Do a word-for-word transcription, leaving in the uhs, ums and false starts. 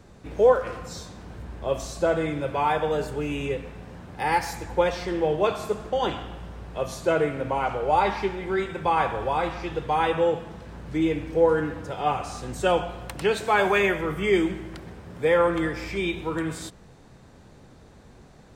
Importance of studying the Bible as we ask the question, well, what's the point of studying the Bible? Why should we read the Bible? Why should the Bible be important to us? And so, just by way of review, there on your sheet, we're going to